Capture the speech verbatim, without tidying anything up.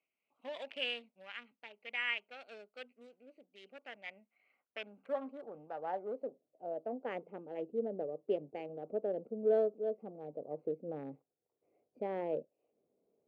โอ้ โอเค หนูว่า อะ ไปก็ได้ ก็ เออ ก็รู้ รู้สึกดี เพราะตอนนั้นเป็นช่วงที่อุ่นแบบว่ารู้สึก เอ่อ ต้องการทำอะไรที่มันแบบว่าเปลี่ยนแปลงเนาะ เพราะตอนนั้นเพิ่งเลิก เลิกทำงานจากออฟฟิศมา ใช่